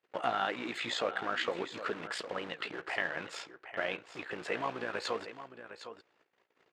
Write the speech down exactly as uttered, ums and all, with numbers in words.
uh, if you saw a commercial, you couldn't explain it to your parents, right? You couldn't say, "Mom and Dad, I saw this." Mom and Dad, I saw this.